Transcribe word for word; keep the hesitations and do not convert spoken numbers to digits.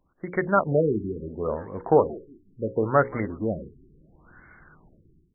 He could not marry the other girl, of course, but they must meet again.